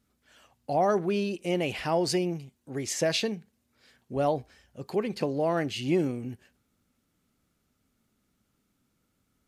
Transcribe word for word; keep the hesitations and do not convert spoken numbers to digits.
Are we in a housing recession? Well, according to Lawrence Yun,